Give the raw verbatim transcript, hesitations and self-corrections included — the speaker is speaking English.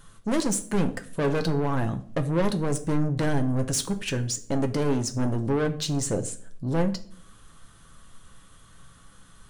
Let us think for a little while of what was being done with the scriptures in the days when the Lord Jesus learnt